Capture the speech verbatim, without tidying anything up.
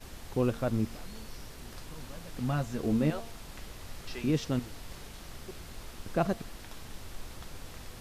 כל אחד מאיתנו. מה זה אומר? שיש לנו לקחת